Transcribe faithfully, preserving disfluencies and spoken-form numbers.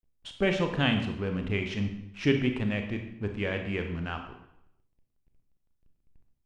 Special kinds of limitation should be connected with the idea of monopoly.